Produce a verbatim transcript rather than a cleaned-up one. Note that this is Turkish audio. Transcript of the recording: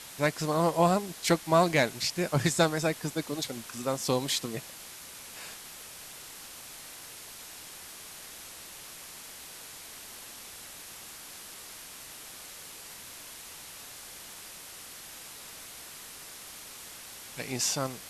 Ben kızım ama o an çok mal gelmişti. O yüzden mesela kızla konuşmadım. Kızdan soğumuştum ya. Ya insan